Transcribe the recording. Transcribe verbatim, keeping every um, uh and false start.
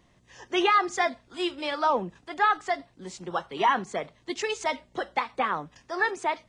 The yam said, leave me alone. The dog said, listen to what the yam said. The tree said, put that down. The limb said,